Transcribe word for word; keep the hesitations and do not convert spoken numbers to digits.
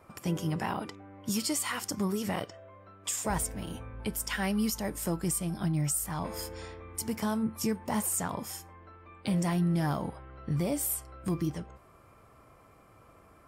thinking about. You just have to believe it. Trust me, it's time you start focusing on yourself to become your best self. And I know this will be the